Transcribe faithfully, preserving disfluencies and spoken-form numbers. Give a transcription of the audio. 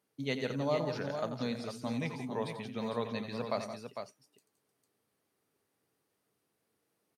Ядерного оружия — одной из основных угроз международной безопасности.